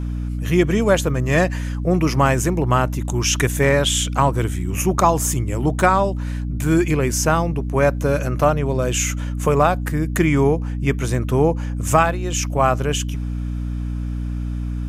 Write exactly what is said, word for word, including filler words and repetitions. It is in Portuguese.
Reabriu esta manhã um dos mais emblemáticos cafés algarvios, o Calcinha, local de eleição do poeta António Aleixo. Foi lá que criou e apresentou várias quadras que